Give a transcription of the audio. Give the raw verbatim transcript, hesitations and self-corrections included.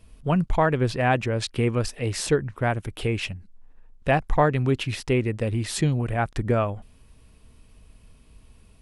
One part of his address gave us a certain gratification, that part in which he stated that he soon would have to go.